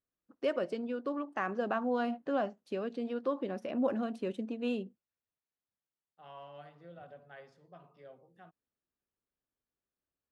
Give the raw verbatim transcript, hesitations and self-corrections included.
tiếp ở trên YouTube lúc tám giờ ba mươi, tức là chiếu ở trên YouTube thì nó sẽ muộn hơn chiếu trên ti vi. Ờ, hình như là đợt này Sú Bằng Kiều cũng tham